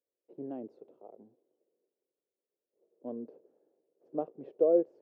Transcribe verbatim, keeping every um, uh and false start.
hineinzutragen. Und es macht mich stolz,